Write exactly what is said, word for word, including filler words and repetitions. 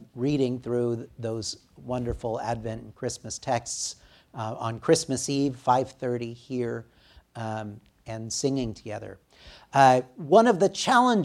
reading through those wonderful Advent and Christmas texts uh, on Christmas Eve, five thirty here, um, and singing together. Uh, one of the challenges